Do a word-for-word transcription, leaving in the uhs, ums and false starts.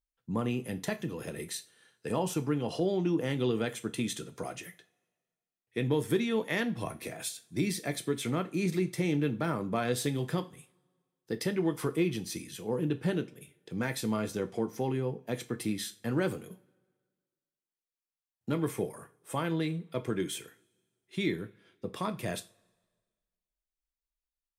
money, and technical headaches, they also bring a whole new angle of expertise to the project. In both video and podcasts, these experts are not easily tamed and bound by a single company. They tend to work for agencies or independently to maximize their portfolio, expertise, and revenue. Number four, finally, a producer. Here, the podcast